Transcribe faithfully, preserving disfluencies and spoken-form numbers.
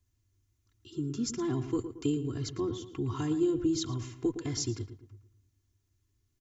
In this line of work, they were exposed to higher risk of work accident.